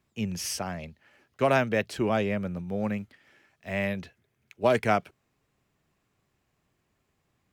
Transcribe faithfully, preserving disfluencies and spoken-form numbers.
insane. Got home about two a.m. in the morning and woke up